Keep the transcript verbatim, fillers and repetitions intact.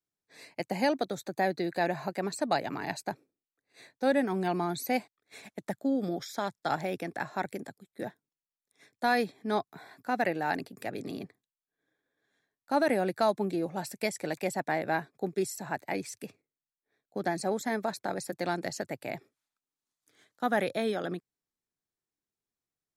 että helpotusta täytyy käydä hakemassa bajamajasta. Toinen ongelma on se, että kuumuus saattaa heikentää harkintakykyä. Tai, no, kaverille ainakin kävi niin. Kaveri oli kaupunkijuhlassa keskellä kesäpäivää, kun pissahat äiski, kuten se usein vastaavissa tilanteissa tekee. Kaveri ei ole mikään.